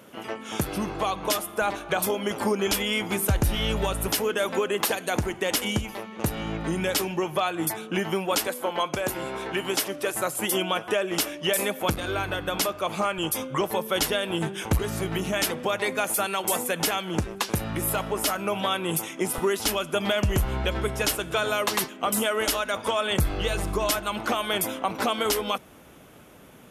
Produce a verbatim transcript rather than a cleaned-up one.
Truth Augusta, the homie couldn't leave. His G was the food that God in charge that created Eve. In the Umbro Valley, living waters from my belly, living scriptures I see in my telly. Yearning for the land of the milk of honey, growth of a journey. Grace will be handy, but the Gasana was a dummy. Disciples had no money, inspiration was the memory. The pictures a gallery, I'm hearing other calling. Yes God, I'm coming, I'm coming with my